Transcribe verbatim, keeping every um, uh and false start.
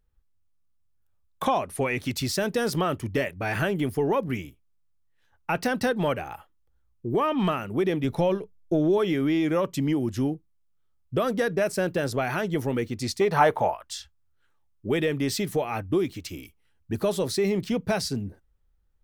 Court for Ekiti sentenced man to death by hanging for robbery. Attempted murder. One man with them they call Owoyewe Rotimi Ojo don't get death sentence by hanging from Ekiti State High Court, where them they sit for Ado Ekiti because of say him kill person